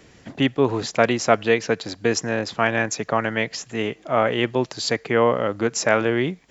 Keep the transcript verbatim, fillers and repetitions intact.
People who study subjects such as business, finance, economics, they are able to secure a good salary